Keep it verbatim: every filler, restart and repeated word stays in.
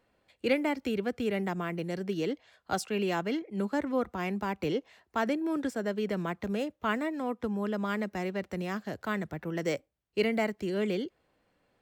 இரண்டாயிரத்தி இருபத்தி இரண்டாம் ஆண்டின் இறுதியில் ஆஸ்திரேலியாவில் நுகர்வோர் பயன்பாட்டில் பதிமூன்று சதவீதம் மட்டுமே பண நோட்டு மூலமான பரிவர்த்தனையாக காணப்பட்டுள்ளது. இரண்டாயிரத்தி ஏழில்